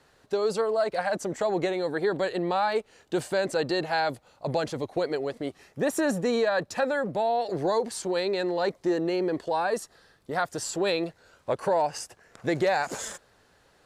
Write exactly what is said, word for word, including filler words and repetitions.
those are like. I had some trouble getting over here, but in my defense, I did have a bunch of equipment with me. This is the uh, tetherball rope swing, and like the name implies, you have to swing across the gap